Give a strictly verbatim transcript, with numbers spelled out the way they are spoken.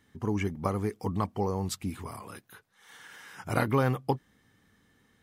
proužek barvy od napoleonských válek. Raglen od